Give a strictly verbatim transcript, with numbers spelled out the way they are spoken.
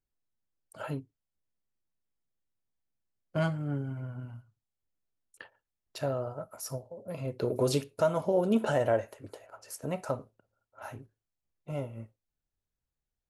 はい。うーん。じゃあ、そう、えっと、ご実家の方に帰られてみたいな感じですかね。かん、はい。ええ